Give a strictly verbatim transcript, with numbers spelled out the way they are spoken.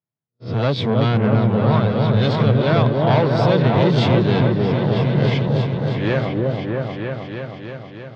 So that's reminder number one. So this comes out, all of a sudden it hits you. Yeah, yeah, yeah, yeah, yeah, yeah, yeah.